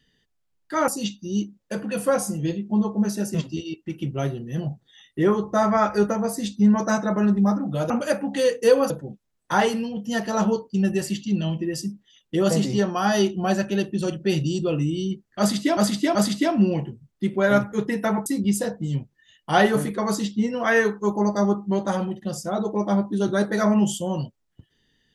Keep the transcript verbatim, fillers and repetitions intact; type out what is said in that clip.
Cara, assisti. É porque foi assim, veja, quando eu comecei a Hum. assistir Peaky Blinders mesmo, eu tava, eu tava assistindo, mas eu tava trabalhando de madrugada. É porque eu, pô, aí não tinha aquela rotina de assistir, não, entendeu? Assim, eu assistia Entendi, mais, mais aquele episódio perdido ali. Assistia, assistia, assistia muito. Tipo, era, entendi, eu tentava seguir certinho. Aí eu entendi. ficava assistindo, aí eu, eu colocava, eu tava muito cansado, eu colocava o episódio lá e pegava no sono.